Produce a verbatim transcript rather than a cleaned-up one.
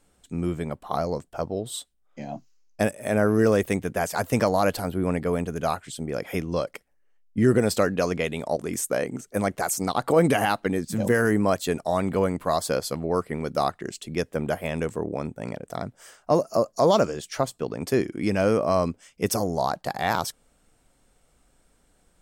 moving a pile of pebbles. Yeah. And and I really think that that's, I think a lot of times we want to go into the doctors and be like, hey, look, you're going to start delegating all these things. And like, that's not going to happen. It's nope. very much an ongoing process of working with doctors to get them to hand over one thing at a time. A, a, a lot of it is trust building too. You know, um, it's a lot to ask.